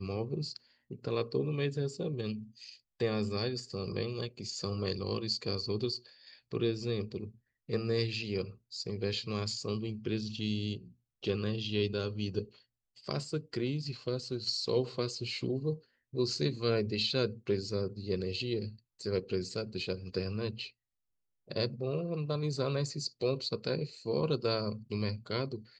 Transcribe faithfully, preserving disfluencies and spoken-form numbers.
móveis e tá lá todo mês recebendo. Tem as áreas também, né, que são melhores que as outras. Por exemplo, energia. Você investe numa ação de empresa de, de energia aí da vida. Faça crise, faça sol, faça chuva. Você vai deixar de precisar de energia? Você vai precisar de deixar de internet? É bom analisar nesses pontos até fora da, do mercado